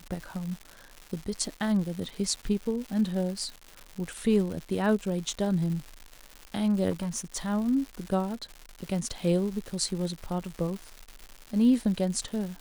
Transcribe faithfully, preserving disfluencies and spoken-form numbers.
back home, the bitter anger that his people and hers would feel at the outrage done him. Anger against the town, the god, against Hale because he was a part of both, and even against her,